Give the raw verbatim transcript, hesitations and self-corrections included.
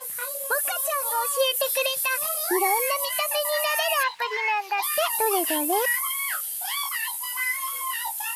モカちゃんが教えてくれたいろんな見た目になれるアプリなんだって。どれどれ？